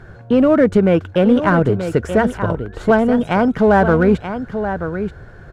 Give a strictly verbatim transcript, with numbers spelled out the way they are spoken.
In order to make any outage successful, planning and collaboration